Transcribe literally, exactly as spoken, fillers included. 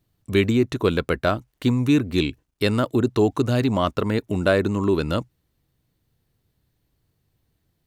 വെടിയേറ്റ് കൊല്ലപ്പെട്ട കിംവീർ ഗിൽ എന്ന ഒരു തോക്കുധാരി മാത്രമേ ഉണ്ടായിരുന്നുള്ളൂവെന്ന്